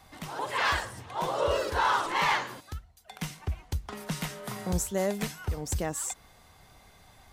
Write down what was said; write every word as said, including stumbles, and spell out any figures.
On casse, on roule, bordel! On se lève et on se casse.